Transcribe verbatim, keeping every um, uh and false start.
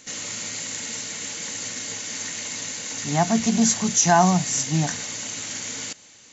Я по тебе скучала, Сбер.